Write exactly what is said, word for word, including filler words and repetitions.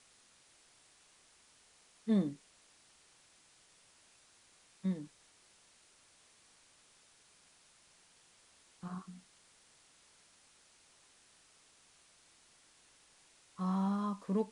응, 응. 아, 아,